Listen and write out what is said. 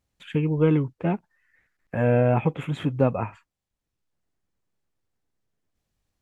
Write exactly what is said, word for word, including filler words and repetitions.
مش هجيبه غالي وبتاع. آه، احط فلوس في الدهب احسن.